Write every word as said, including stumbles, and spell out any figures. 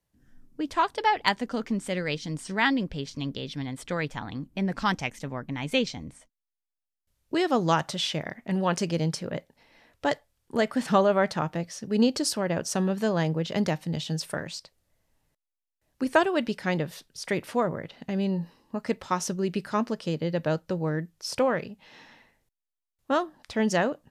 We talked about ethical considerations surrounding patient engagement and storytelling in the context of organizations. We have a lot to share and want to get into it. But like with all of our topics, we need to sort out some of the language and definitions first. We thought it would be kind of straightforward. I mean, what could possibly be complicated about the word story? Well, turns out